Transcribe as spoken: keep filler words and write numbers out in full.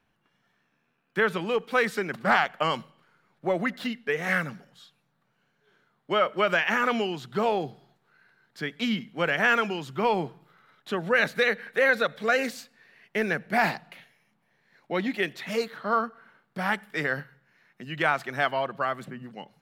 There's a little place in the back um, where we keep the animals, where, where the animals go to eat, where the animals go to rest. There, there's a place in the back where you can take her back there and you guys can have all the privacy you want.